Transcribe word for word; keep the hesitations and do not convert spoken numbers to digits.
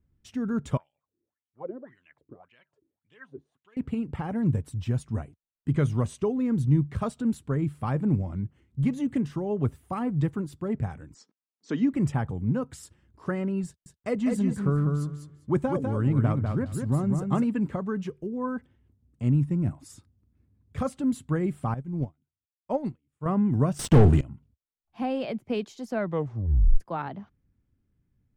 or tall. Whatever your next project, there's a spray paint pattern that's just right. Because Rust-Oleum's new Custom Spray five in one gives you control with five different spray patterns. So you can tackle nooks, crannies, edges, edges and, curves and curves without, without worrying about, about drips, drips, runs, runs, uneven coverage, or anything else. Custom Spray five in one. Only from Rust-Oleum. Hey, it's Paige DeSorbo Squad.